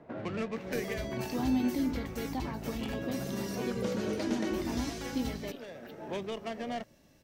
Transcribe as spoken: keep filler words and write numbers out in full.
Actualmente interpreta a Gwen López en la serie de televisión americana Riverdale.